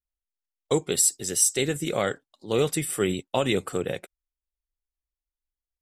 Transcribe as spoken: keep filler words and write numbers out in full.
Opus is a state-of-the-art, royalty-free audio codec.